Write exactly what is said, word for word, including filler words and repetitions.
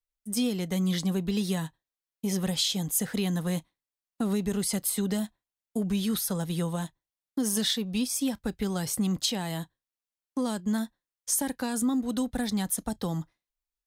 Дели до нижнего белья. Извращенцы хреновые. Выберусь отсюда, убью Соловьева. Зашибись, я попила с ним чая. Ладно, с сарказмом буду упражняться потом.